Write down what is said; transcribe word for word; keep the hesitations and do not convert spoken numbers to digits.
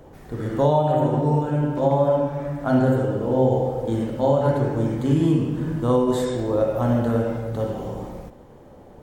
To be born of a woman born under the law in order to redeem those who were under the law.